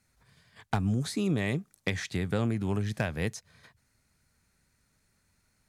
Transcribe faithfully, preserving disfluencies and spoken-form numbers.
A musíme, ešte veľmi dôležitá vec,